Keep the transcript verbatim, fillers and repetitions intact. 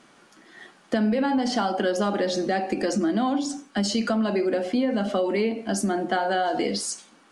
També va deixar altres obres didàctiques menors, així com la biografia de Fauré esmentada adés.